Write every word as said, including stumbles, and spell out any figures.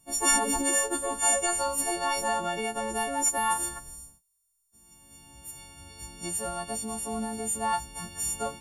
実は私もそうなんですが